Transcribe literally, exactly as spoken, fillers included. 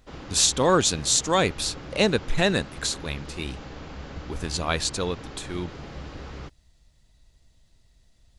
"The stars and stripes, and a pennant!" exclaimed he, with his eye still at the tube.